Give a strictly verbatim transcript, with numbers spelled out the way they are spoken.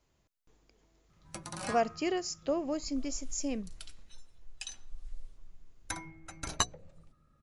квартира сто восемьдесят семь